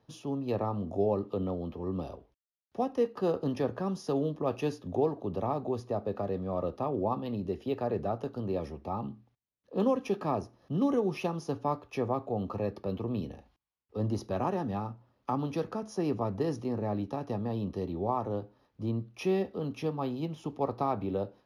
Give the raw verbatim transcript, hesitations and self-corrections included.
însumi eram gol înăuntrul meu. Poate că încercam să umplu acest gol cu dragostea pe care mi-o arătau oamenii de fiecare dată când îi ajutam. În orice caz, nu reușeam să fac ceva concret pentru mine. În disperarea mea, am încercat să evadez din realitatea mea interioară, din ce în ce mai insuportabilă,